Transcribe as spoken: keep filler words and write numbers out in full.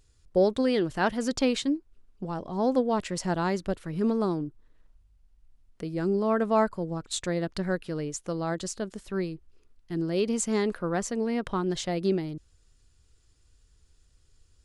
boldly and without hesitation, while all the watchers had eyes but for him alone. The young Lord of Arkell walked straight up to Hercules, the largest of the three, and laid his hand caressingly upon the shaggy mane.